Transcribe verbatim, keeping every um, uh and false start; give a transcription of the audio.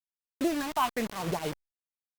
เรื่องนั้นกลายเป็นข่าวใหญ่